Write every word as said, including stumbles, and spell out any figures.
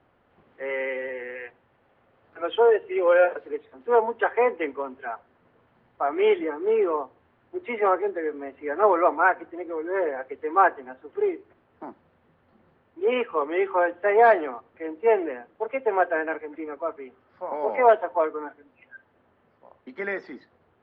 Eh, cuando yo decidí volver a la selección, tuve mucha gente en contra, familia, amigos, muchísima gente que me decía, no volvás más, que tenés que volver, a que te maten, a sufrir. Hmm. Mi hijo, mi hijo de seis años, que entiende, ¿por qué te matan en Argentina, papi? Oh. ¿Por qué vas a jugar con Argentina? ¿Y qué le decís?